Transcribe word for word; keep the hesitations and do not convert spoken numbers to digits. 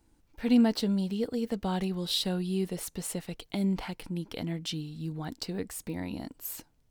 Pretty much immediately, the body will show you the specific end technique energy you want to experience.